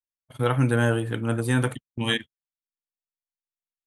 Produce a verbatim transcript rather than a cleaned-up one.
راح من دماغي ابن الذين ده كان اسمه ايه؟